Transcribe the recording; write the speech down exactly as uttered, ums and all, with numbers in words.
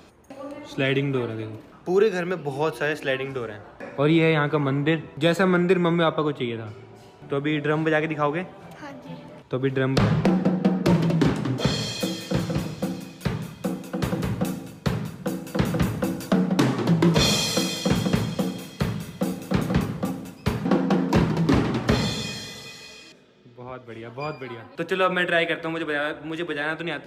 Sliding door है देखो, पूरे घर में बहुत सारे स्लाइडिंग डोर हैं। और ये है यहाँ का मंदिर, जैसा मंदिर मम्मी पापा को चाहिए था। तो अभी ड्रम बजा के दिखाओगे? हाँ जी। तो अभी ड्रम बहुत बढ़िया, बहुत बढ़िया। तो चलो अब मैं ट्राई करता हूँ, मुझे बजा मुझे बजाना तो नहीं आता,